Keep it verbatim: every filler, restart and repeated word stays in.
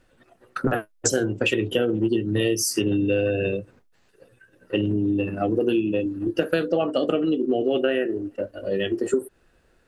مثلا الفشل الكامل اللي بيجي للناس، ال- الامراض ال- ال- انت فاهم طبعا، انت ادرى مني بالموضوع ده يعني. انت يعني انت شوف